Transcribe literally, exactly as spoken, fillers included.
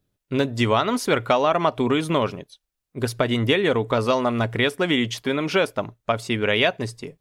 Над диваном сверкала арматура из ножниц. Господин Деллер указал нам на кресло величественным жестом, по всей вероятности,